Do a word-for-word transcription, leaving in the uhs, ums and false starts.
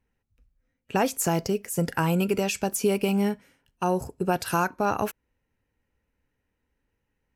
Gleichzeitig sind einige der Spaziergänge auch übertragbar auf